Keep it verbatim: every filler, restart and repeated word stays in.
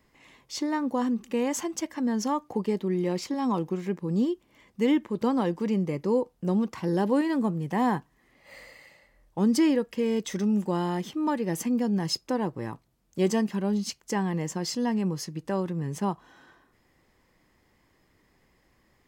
신랑과 함께 산책하면서 고개 돌려 신랑 얼굴을 보니 늘 보던 얼굴인데도 너무 달라 보이는 겁니다. 언제 이렇게 주름과 흰머리가 생겼나 싶더라고요. 예전 결혼식장 안에서 신랑의 모습이 떠오르면서